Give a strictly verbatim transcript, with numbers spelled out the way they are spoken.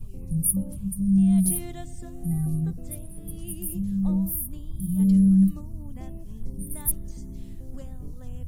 Near to the sun and the day, only to the moon at night. Well,